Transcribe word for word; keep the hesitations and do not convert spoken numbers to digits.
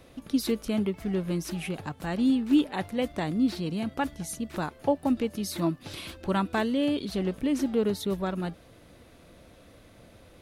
qui se tient depuis le vingt-six juillet à Paris. Huit athlètes nigériens participent aux compétitions. Pour en parler, j'ai le plaisir de recevoir Mme